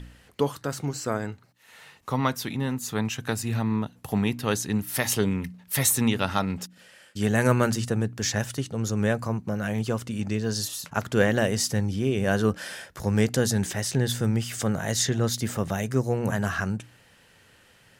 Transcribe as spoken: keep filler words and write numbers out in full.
Doch, das muss sein. Kommen wir mal zu Ihnen, Sven Schöcker. Sie haben Prometheus in Fesseln, fest in Ihrer Hand. Je länger man sich damit beschäftigt, umso mehr kommt man eigentlich auf die Idee, dass es aktueller ist denn je. Also Prometheus in Fesseln ist für mich von Aeschylus die Verweigerung einer Hand.